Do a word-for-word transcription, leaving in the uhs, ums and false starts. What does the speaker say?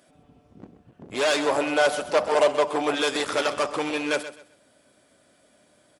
يا أيها الناس اتقوا ربكم الذي خلقكم من نفس